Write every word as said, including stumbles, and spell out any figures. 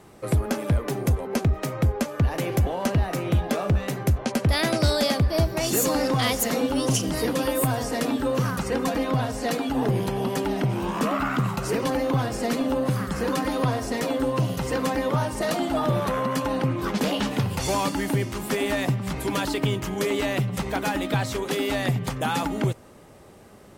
Download your favorite song at original. Too much shaking to it, yeah. Kagali Kasho, yeah.